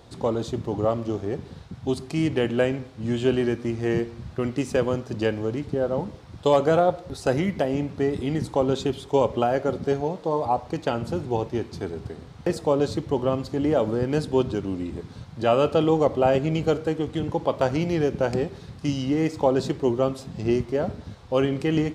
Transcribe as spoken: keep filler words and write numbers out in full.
Scholarship programme जो है उसकी डेडलाइन यूजुअली रहती है ट्वेंटी सेवन्थ जनवरी के अराउंड। तो अगर आप सही टाइम पे इन स्कॉलरशिप्स को अप्लाई करते हो तो आपके चांसेस बहुत ही अच्छे रहते हैं। स्कॉलरशिप प्रोग्राम्स के लिए अवेयरनेस बहुत ज़रूरी है। ज़्यादातर लोग अप्लाई ही नहीं करते क्योंकि उनको पता ही नहीं रहता है कि ये स्कॉलरशिप प्रोग्राम्स है क्या और इनके लिए